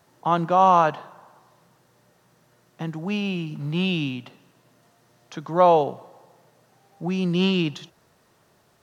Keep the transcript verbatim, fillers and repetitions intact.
on God, and we need to grow. We need